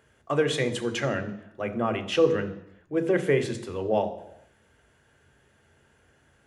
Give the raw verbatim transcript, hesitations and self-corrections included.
Other saints were turned, like naughty children, with their faces to the wall.